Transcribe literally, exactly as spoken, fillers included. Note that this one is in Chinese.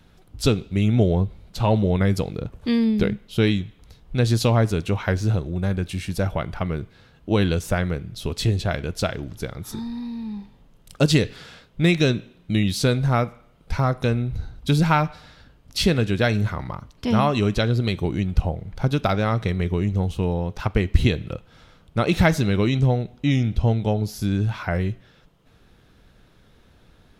正名模、超模那种的，嗯，对，所以那些受害者就还是很无奈的继续在还他们为了 Simon 所欠下来的债务这样子。嗯，而且那个女生她她跟就是她欠了九家银行嘛，然后有一家就是美国运通，她就打电话给美国运通说她被骗了。然后一开始美国运通运通公司还